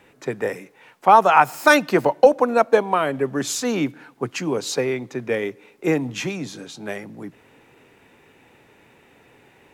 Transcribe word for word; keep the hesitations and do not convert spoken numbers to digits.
today. Father, I thank you for opening up their mind to receive what you are saying today. In Jesus' name we pray.